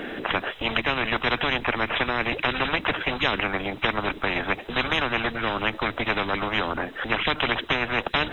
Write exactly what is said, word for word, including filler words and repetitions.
invitando gli operatori internazionali a non mettersi in viaggio nell'interno del paese, nemmeno nelle zone colpite dall'alluvione. Mi ha fatto le spese